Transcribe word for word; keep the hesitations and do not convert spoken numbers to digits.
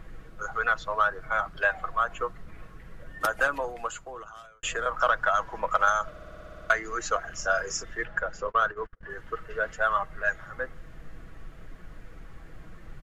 madaxweynaha Soomaaliya Maxamed Cabdullaahi Farmaajo maadaama uu mashquul ahaa shirar qaranka ah ku maqnaa ayuu isoo xilsaaray safiirka Soomaaliya oo Turkiga Jaamac Abdullaahi Maxamed